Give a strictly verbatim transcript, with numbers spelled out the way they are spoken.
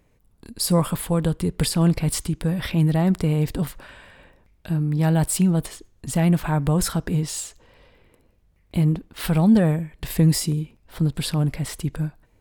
zorg ervoor dat dit persoonlijkheidstype geen ruimte heeft of um, ja, laat zien wat zijn of haar boodschap is. En verander de functie van het persoonlijkheidstype.